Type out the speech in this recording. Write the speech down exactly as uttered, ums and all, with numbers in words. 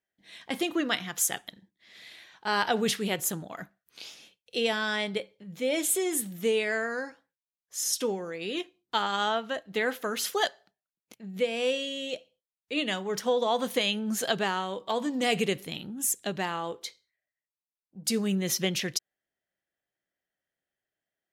I think we might have seven. Uh, I wish we had some more. And this is their story of their first flip. They, you know, were told all the things about, all the negative things about doing this venture.